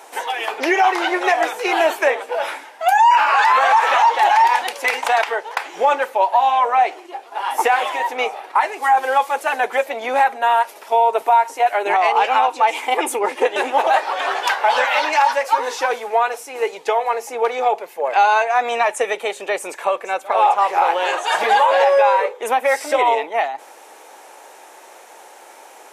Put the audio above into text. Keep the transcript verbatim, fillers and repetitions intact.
You don't even, you've never seen this thing. I had the taste zapper. Wonderful. All right. Sounds good to me. I think we're having a real fun time. Now, Griffin, you have not pulled a box yet. Are there no, any I don't objects? know if my hands work anymore. Are there any objects from the show you want to see that you don't want to see? What are you hoping for? Uh, I mean, I'd say Vacation Jason's Coconut's probably oh, top God. of the list. You love that guy. He's my favorite comedian, so, yeah.